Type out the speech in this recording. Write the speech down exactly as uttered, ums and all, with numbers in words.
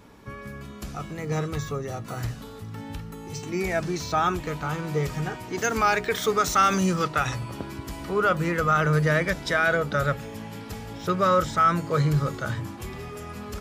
अपने घर में सो जाता है। इसलिए अभी शाम के टाइम देखना, इधर मार्केट सुबह शाम ही होता है, पूरा भीड़ भाड़ हो जाएगा चारों तरफ, सुबह और शाम को ही होता है।